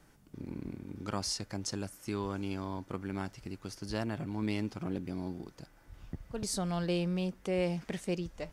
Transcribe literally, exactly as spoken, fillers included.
mh, grosse cancellazioni o problematiche di questo genere al momento non le abbiamo avute. Quali sono le mete preferite?